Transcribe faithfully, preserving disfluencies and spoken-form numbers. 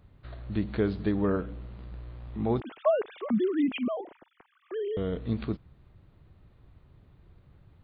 because they were most uh, input